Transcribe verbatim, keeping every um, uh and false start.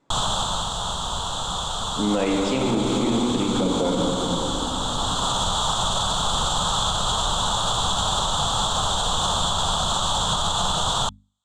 Найти мультфильм «Три кота».